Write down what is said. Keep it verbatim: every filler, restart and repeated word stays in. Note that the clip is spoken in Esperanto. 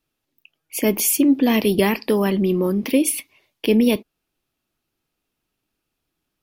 Sed simpla rigardo al mi montris, ke mia